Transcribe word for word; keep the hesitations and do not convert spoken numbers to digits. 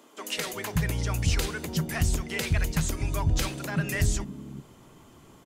또 키워 왜곡된 이정표를 비춰 뱃속에 가득 찬 숨은 걱정 또 다른 내 속